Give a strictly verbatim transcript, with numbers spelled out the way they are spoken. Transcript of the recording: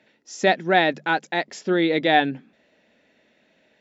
Set red at x three again.